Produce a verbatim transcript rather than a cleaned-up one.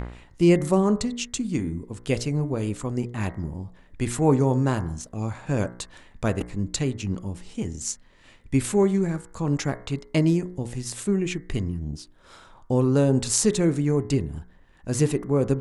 The advantage to you of getting away from the Admiral before your manners are hurt by the contagion of his, before you have contracted any of his foolish opinions, or learned to sit over your dinner as if it were the